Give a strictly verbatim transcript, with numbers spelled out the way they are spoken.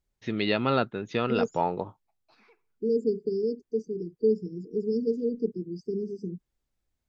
Si me llama la atención, la Los, pongo. los efectos y las cosas. Es necesario que te gusten esos efectos.